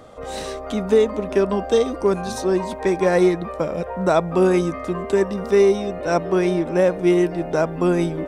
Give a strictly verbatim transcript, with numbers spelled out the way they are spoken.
que veio porque eu não tenho condições de pegar ele para dar banho, tudo. Então ele veio dar banho, levo ele, dar banho.